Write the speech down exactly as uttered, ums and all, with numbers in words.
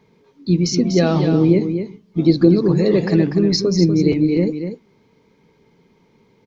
Ibisi bya Huye bigizwe n'uruhererekane rw'imisozi miremire